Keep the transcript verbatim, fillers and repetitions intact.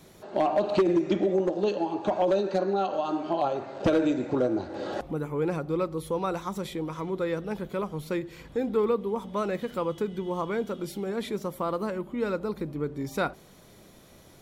وعدكني dib ugu noqday oo aan ka codeyn karnaa oo aan muxuu ahay taladeedii ku leenahay madaxweynaha dawladda Soomaaliya Xasan Sheekh Maxamuud ayaa dhanka kala xusay in dawladdu wax baan ay ka qabatay dib u habeynta dhismayaashii safaaradaha ee ku yaala dalka dibadiisa